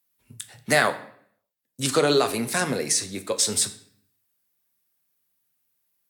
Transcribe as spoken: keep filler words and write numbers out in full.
Now, you've got a loving family, so you've got some support.